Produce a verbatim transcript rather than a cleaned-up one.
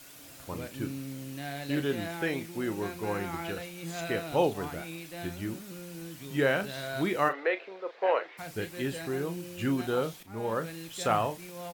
twenty-two. You didn't think we were going to just skip over that, did you? Yes, we are making the point that Israel, Judah, north, south,